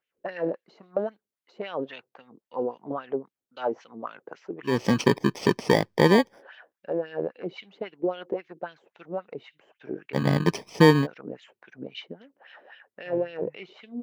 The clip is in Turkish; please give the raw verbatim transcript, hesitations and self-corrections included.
Eee, şimdi ben şey alacaktım ama malum Dyson markası biliyorsun çok yüksek fiyatları. Eee, eşim şeydi bu arada evi ben süpürmem, eşim süpürür genelde. Çok sevmiyorum ev süpürme işini. Eee, eşim